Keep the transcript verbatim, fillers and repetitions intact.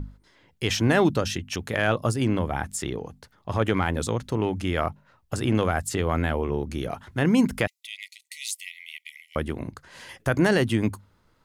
És ne utasítsuk el az innovációt. A hagyomány az ortológia, az innováció a neológia. Mert mindkettőnek a küzdelmében vagyunk. Tehát ne legyünk